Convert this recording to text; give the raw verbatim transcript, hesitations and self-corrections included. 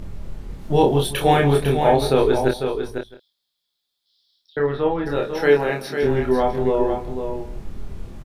What was toying with him also is that, so is that there was always a Trey Lance and Jimmy Garoppolo